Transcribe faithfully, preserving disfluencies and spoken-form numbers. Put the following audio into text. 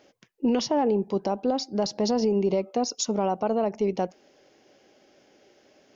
No seran imputables despeses indirectes sobre la part de l'activitat.